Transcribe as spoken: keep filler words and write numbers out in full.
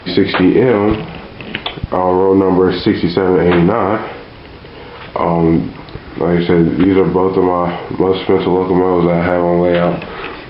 sixty M, uh, roll number sixty-seven eighty-nine. Um, like I said, these are both of my most expensive locomotives I have on layout.